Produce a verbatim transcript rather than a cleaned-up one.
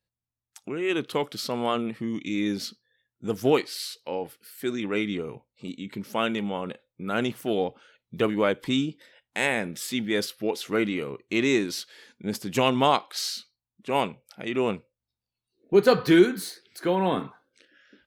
We're here to talk to someone who is the voice of Philly radio. He, you can find him on ninety-four W I P and C B S Sports Radio. It is Mister John Marks. John, how you doing? What's up, dudes? What's going on?